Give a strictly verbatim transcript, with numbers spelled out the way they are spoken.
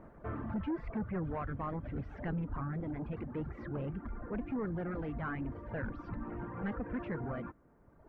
Could you scoop your water bottle through a scummy pond and then take a big swig? What if you were literally dying of thirst? Michael Pritchard would.